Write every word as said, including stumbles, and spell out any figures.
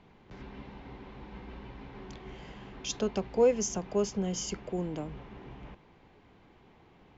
что такое високосная секунда